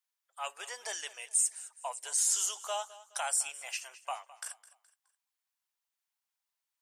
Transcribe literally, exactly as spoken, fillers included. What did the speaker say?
are within the limits of the Suzuka Kasi National Park.